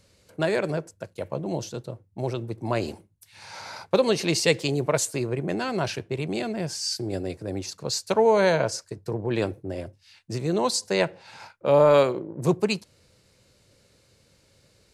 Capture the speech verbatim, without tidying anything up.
Наверное, это так. Я подумал, что это может быть моим. Потом начались всякие непростые времена, наши перемены, смена экономического строя, так сказать, турбулентные девяностые. Вопреки